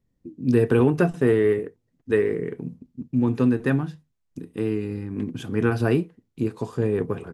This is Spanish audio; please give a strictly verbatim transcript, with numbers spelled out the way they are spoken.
de preguntas de, de un montón de temas. Eh, o sea, míralas ahí y escoge pues, la